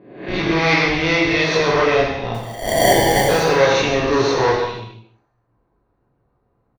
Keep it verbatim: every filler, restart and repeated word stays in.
Jej jest obojętna. To są łaciny, ty słodki.